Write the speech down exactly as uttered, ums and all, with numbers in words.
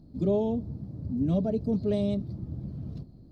grow, nobody complained.